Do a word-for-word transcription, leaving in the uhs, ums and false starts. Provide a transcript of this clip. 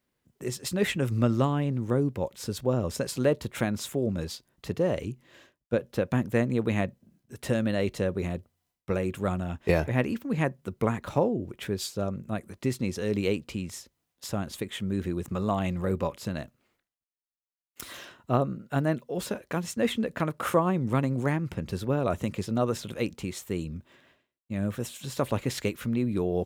there's this notion of malign robots as well. So that's led to Transformers today. But uh, back then, yeah, we had the Terminator, we had Blade Runner. Yeah. We had even we had the Black Hole, which was um, like the Disney's early eighties science fiction movie with malign robots in it. Um, and then also got this notion that kind of crime running rampant as well, I think, is another sort of eighties theme. You know, for stuff like Escape from New York